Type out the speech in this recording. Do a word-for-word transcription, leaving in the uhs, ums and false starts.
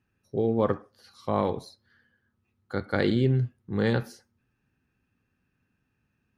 Howard House, Кокаин, Meth.